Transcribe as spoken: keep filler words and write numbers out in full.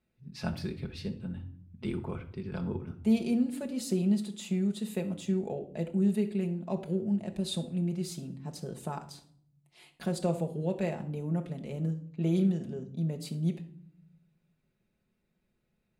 Samtidig kan patienterne leve godt. Det er det, der er målet. Det er inden for de seneste tyve til femogtyve år, at udviklingen og brugen af personlig medicin har taget fart. Christoffer Rorberg nævner blandt andet lægemidlet imatinib.